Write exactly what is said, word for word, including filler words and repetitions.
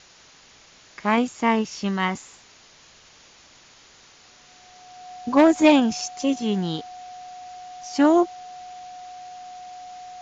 開催します。午前しちじに、ショー